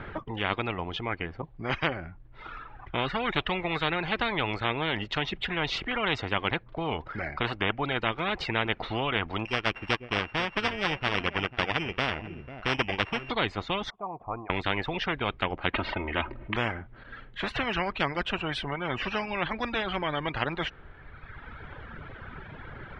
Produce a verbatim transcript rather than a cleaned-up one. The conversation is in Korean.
야근을 너무 심하게 해서. 네. 어, 서울교통공사는 해당 영상을 이천십칠년 십일월에 제작을 했고, 네. 그래서 내보내다가 지난해 구월에 문제가 지적돼서 수정 영상을 내보냈다고 합니다. 그런데 뭔가 실수가 있어서 수정 전 영상이 송출되었다고 밝혔습니다. 네. 시스템이 정확히 안 갖춰져 있으면은 수정을 한 군데에서만 하면 다른 데 수...